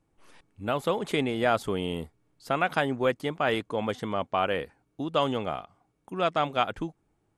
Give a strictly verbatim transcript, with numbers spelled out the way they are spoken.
နောက်ဆုံးအခြေအနေအရဆိုရင်ဆန္ဒခံယူပွဲကျင်းပရေးကော်မရှင်မှာပါတဲ့ဦးတောင်းညွန့်ကကုလသမဂ္ဂအထူး